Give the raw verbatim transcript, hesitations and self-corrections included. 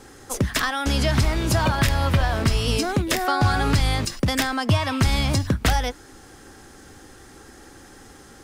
I don't need your hands all over me. No, no. If I want a man, then I'ma get a man. But it